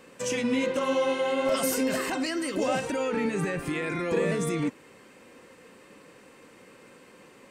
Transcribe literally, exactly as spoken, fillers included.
Chinito. Cuatro rines de fierro. Tres divididos.